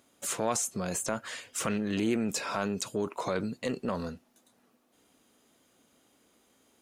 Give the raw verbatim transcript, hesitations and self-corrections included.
Forstmeister von Lebendhand-Rotkolben entnommen.